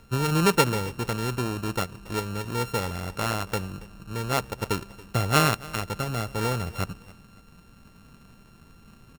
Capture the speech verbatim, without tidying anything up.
นี่นี่ไม่เป็นเลยคือตอนนี้ดูดูจากวงเนื้อเลือดเสือแล้วก็เป็นเนื้อปกติแต่ว่าอาจจะต้องมาโฟโล่หน่อยครับ